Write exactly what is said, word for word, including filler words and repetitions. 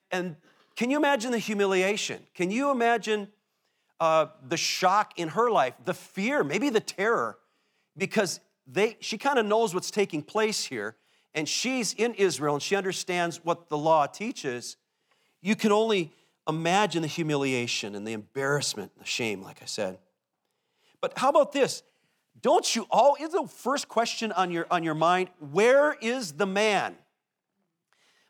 And can you imagine the humiliation? Can you imagine uh, the shock in her life, the fear, maybe the terror, because they she kind of knows what's taking place here, and she's in Israel, and she understands what the law teaches. You can only imagine the humiliation and the embarrassment, the shame, like I said. But how about this? Don't you all, is the first question on your, on your mind, where is the man?